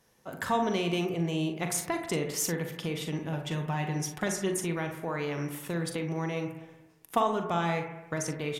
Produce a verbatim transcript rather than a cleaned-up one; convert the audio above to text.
culminating in the expected certification of Joe Biden's presidency around four a.m. Thursday morning, followed by resignation